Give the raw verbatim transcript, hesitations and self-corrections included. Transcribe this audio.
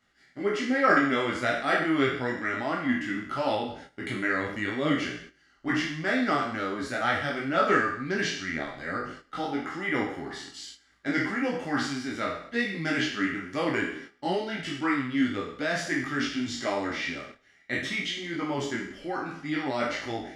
And what you may already know is that I do a program on YouTube called The Camaro Theologian. What you may not know is that I have another ministry out there called the Credo Courses. And the Credo Courses is a big ministry devoted only to bringing you the best in Christian scholarship and teaching you the most important theological